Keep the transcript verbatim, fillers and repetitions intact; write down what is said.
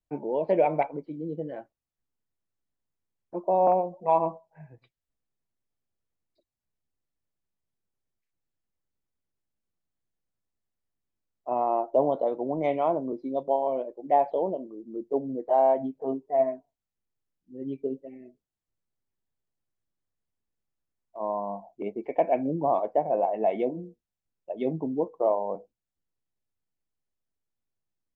của thái độ ăn vặt Messi như thế nào? Nó có ngon không? À, đúng rồi, tại cũng có nghe nói là người Singapore là cũng đa số là người người Trung, người ta di cư sang, người ta di cư sang. Ờ, vậy thì cái cách ăn uống của họ chắc là lại lại giống lại giống Trung Quốc rồi.